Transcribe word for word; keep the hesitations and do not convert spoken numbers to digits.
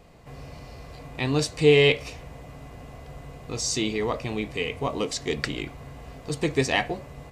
And let's pick, let's see here, what can we pick? What looks good to you? Let's pick this apple.